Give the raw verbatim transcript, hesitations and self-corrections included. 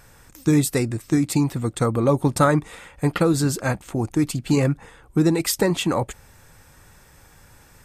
Thursday the thirteenth of October local time and closes at four thirty p.m. with an extension option.